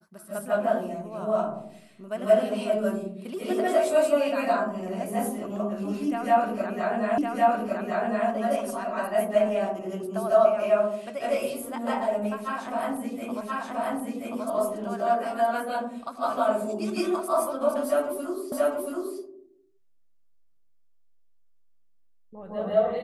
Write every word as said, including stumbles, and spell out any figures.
بس بس مبالغ مبالغ اللي يعني اللي هو هو مبالغ المبالغ حلوة الحلوة دي. دي، خليكي خليكي بس بس شوية شوية شوية بعيد بعيد عن عن الناس الناس المحيط المحيط بتاعه اللي بتاعه كنت اللي بتتعاملي معاه، المحيط بتاعه اللي كنت بتتعاملي معاه، بدأ يصاحب على ناس تانية من المستوى بتاعه، بدأ يحس لا أنا ما ينفعش بقى أنزل تاني، ما ينفعش بقى أنزل تاني خلاص المستوى ده أنا مثلا أطلع لفوق. دي دي أصلا برضه بسبب الفلوس، بسبب الفلوس. ما هو ده